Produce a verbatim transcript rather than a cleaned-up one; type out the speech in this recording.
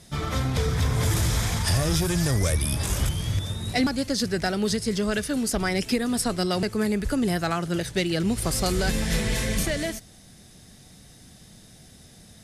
هاجر النوالي. المعد يتجدد على موجة الجوهر اف ام. مستمعينا الكرام اسعد الله بكم، اهلا بكم لهذا العرض الاخباري المفصل. ثلاث